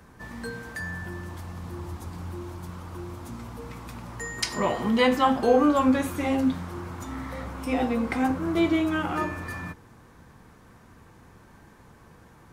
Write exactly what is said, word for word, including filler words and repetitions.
So, und jetzt noch oben so ein bisschen hier an den Kanten die Dinger ab.